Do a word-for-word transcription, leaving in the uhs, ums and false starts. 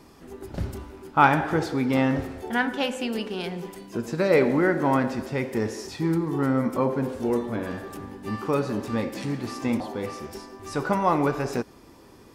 Hi, I'm Chris Wiegand. And I'm Casey Wiegand. So today we're going to take this two-room open floor plan and close it to make two distinct spaces. So come along with us as